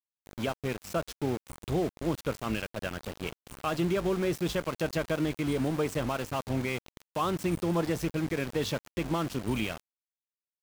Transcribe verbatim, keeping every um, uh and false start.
या फिर सच को धो पोंछ कर सामने रखा जाना चाहिए। आज इंडिया बोल में इस विषय पर चर्चा करने के लिए मुंबई से हमारे साथ होंगे पान सिंह तोमर जैसी फिल्म के निर्देशक तिग्मांशु धूलिया।